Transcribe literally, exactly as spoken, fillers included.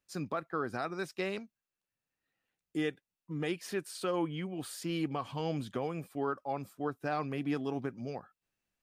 Butker is out of this game, it makes it so you will see Mahomes going for it on fourth down maybe a little bit more.